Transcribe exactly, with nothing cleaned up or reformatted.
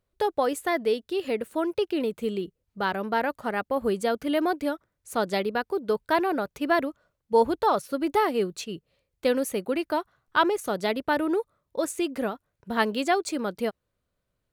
ତ ପଇସା ଦେଇକି ହେଡ଼ଫୋନଟି କିଣିଥିଲି, ବାରମ୍ବାର ଖରାପ ହୋଇଯାଉଥିଲେ ମଧ୍ୟ ସଜାଡ଼ିବାକୁ ଦୋକାନ ନଥିବାରୁ ବହୁତ ଅସୁବିଧା ହେଉଛି, ତେଣୁ ସେଗୁଡ଼ିକ ଆମେ ସଜାଡ଼ି ପାରୁନୁ ଓ ଶୀଘ୍ର ଭାଙ୍ଗି ଯାଉଛି ମଧ୍ୟ ।